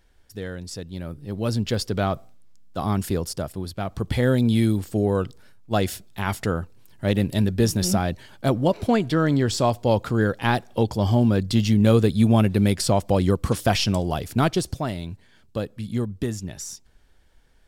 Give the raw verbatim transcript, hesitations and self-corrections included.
there and said, you know, it wasn't just about the on-field stuff. It was about preparing you for life after, right, and, and the business mm-hmm. side. At what point during your softball career at Oklahoma did you know that you wanted to make softball your professional life? Not just playing, but your business?